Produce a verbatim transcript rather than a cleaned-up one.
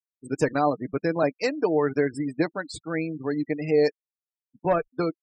the technology. But then, like, indoors, there's these different screens where you can hit. But the